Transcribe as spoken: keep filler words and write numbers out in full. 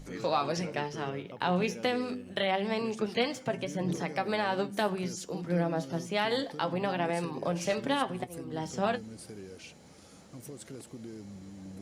Jugamos en casa avui. Avui estem realment contents perquè sense cap mena de dubte avui és un programa especial. Avui no gravem on sempre, avui tenim la sort